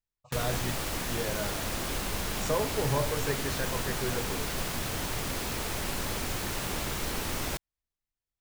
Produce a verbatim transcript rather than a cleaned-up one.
frase que era só o forró consegue deixar qualquer coisa boa.